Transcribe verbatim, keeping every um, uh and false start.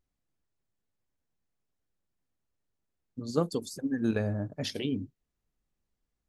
بالظبط، وفي سن العشرين.